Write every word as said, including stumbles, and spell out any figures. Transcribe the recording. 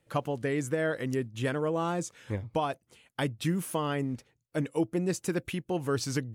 couple days there and you generalize. Yeah. But I do find an openness to the people versus a